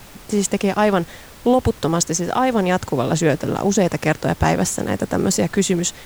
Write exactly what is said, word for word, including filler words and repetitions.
siis tekee aivan loputtomasti, siis aivan jatkuvalla syötöllä useita kertoja päivässä näitä tämmöisiä kysymys,